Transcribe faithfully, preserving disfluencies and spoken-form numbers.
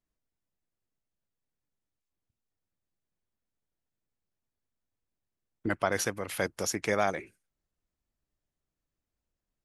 Me parece perfecto, así que dale.